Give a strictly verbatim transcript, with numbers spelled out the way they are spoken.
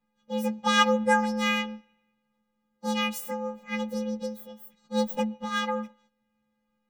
There's a battle going on. Share souls on a daily basis. It's a battle.